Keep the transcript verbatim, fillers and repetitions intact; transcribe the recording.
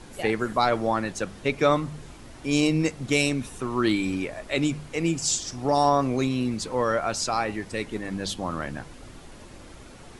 Yes. Favored by one. It's a pick'em in game three. Any any strong leans or a side you're taking in this one right now?